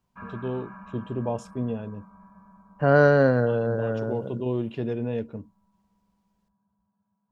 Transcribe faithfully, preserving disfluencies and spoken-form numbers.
Orta Doğu kültürü baskın yani. He. Aynen, daha çok Orta Doğu ülkelerine yakın.